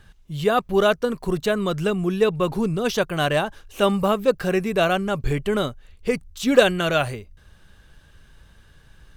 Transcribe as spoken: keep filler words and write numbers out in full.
या पुरातन खुर्च्यांमधलं मूल्य बघू न शकणाऱ्या संभाव्य खरेदीदारांना भेटणं हे चीड आणणारं आहे.